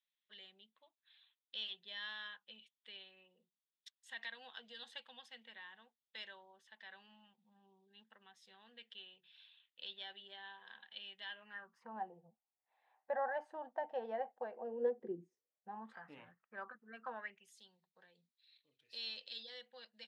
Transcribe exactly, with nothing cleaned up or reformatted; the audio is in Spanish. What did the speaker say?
polémico. Ella, este, sacaron, yo no sé cómo se enteraron, pero sacaron una información de que ella había eh, dado una adopción al hijo. Pero resulta que ella después, una actriz, una muchacha, sí. Creo que tiene como veinticinco por ahí. Eh, ella después, después